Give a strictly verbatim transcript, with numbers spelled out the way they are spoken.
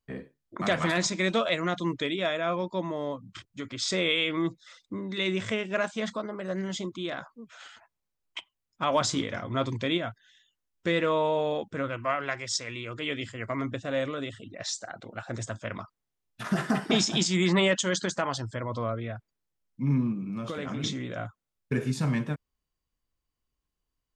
Eh, Que vale, al final el vas. secreto era una tontería, era algo como, yo qué sé, mm, le dije gracias cuando en verdad no lo sentía. Algo así era, una tontería. Pero, pero que la que se lió, que yo dije, yo cuando empecé a leerlo dije, ya está, tú, la gente está enferma. Y, si y si Disney ha hecho esto, está más enfermo todavía, Mm, no con la sé, a mí inclusividad. precisamente